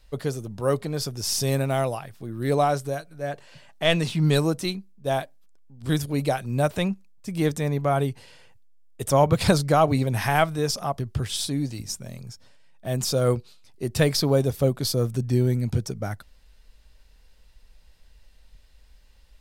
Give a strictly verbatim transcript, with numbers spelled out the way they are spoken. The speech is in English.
because of the brokenness of the sin in our life. We realize that, that and the humility that Ruth, we got nothing to give to anybody. It's all because God, we even have this up to pursue these things. And so it takes away the focus of the doing and puts it back.